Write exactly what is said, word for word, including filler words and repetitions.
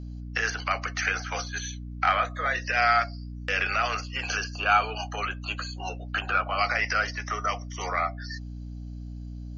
eZimbabwe Defence Forces havakaita renounce interest yavo mupolitics mukupindira kwavakaita vachitoda kudzora